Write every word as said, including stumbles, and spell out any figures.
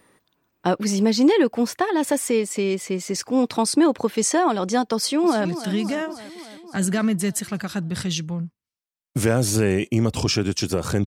Euh, vous imaginez le constat, là, ça c'est, c'est, c'est, c'est ce qu'on transmet aux professeurs, on leur dit attention. זה טריגר, אז גם את זה צריך לקחת בחשבון. ואז אם את חושדת שזה אכן